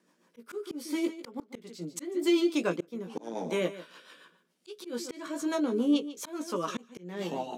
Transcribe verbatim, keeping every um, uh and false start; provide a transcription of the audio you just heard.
で空気薄いと思ってるうちに全然息ができなくて、息をしてるはずなのに酸素が入ってない